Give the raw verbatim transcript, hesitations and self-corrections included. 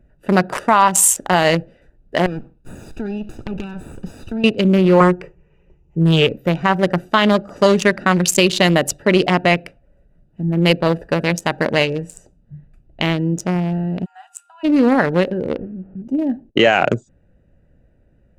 from across a, a street, I guess, a street in New York. And they, they have like a final closure conversation that's pretty epic. And then they both go their separate ways. And, uh, and that's the way we were. What, yeah. Yeah.